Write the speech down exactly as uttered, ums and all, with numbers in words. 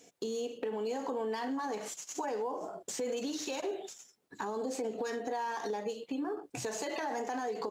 y premunido con un arma de fuego se dirige a donde se encuentra la víctima, se acerca a la ventana del